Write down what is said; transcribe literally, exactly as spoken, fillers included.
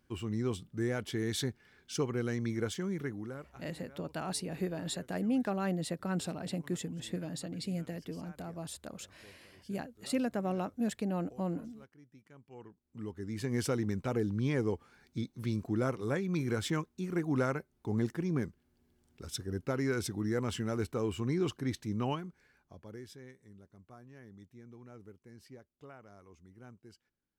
Estados Unidos D H S sobre la inmigración irregular. Se tuota asia hyvänsä tai minkälainen se kansalaisen kysymys hyvänsä, niin siihen täytyy antaa vastaus. Ja sillä tavalla myöskin on on lo que dicen es alimentar el miedo y vincular la inmigración irregular con el crimen. La secretaria de Seguridad Nacional de Estados Unidos, Kristi Noem, aparece en la campaña emitiendo una advertencia clara a los migrantes.